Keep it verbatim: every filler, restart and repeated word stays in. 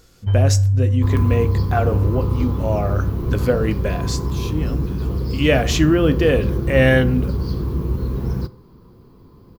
best that you can make out of what you are, the very best. She owned it. Yeah, she really did. And